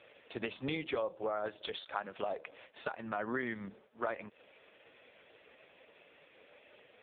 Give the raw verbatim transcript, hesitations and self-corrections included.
to this new job where I was just kind of like sat in my room writing